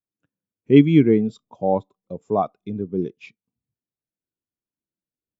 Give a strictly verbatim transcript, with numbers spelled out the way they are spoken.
Heavy rains caused a flood in the village.